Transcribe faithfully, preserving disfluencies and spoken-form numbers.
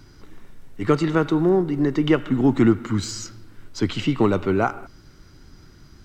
Et quand il vint au monde, il n'était guère plus gros que le pouce, ce qui fit qu'on l'appela